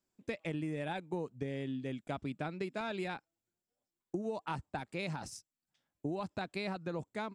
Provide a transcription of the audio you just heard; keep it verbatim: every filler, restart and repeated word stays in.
el liderazgo del, del capitán de Italia, hubo hasta quejas. Hubo hasta quejas de los,